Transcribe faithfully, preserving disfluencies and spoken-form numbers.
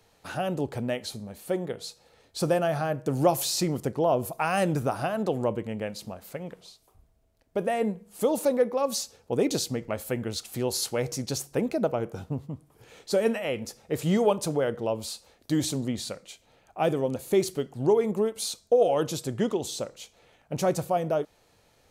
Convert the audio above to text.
handle connects with my fingers. So then I had the rough seam of the glove and the handle rubbing against my fingers. But then full-fingered gloves, well, they just make my fingers feel sweaty just thinking about them. So in the end, if you want to wear gloves, do some research, either on the Facebook rowing groups or just a Google search, and try to find out